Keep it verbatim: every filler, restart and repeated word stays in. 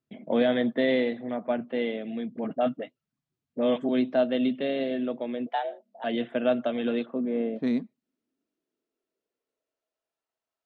Obviamente es una parte muy importante. Los futbolistas de élite lo comentan. Ayer Ferran también lo dijo que... Sí.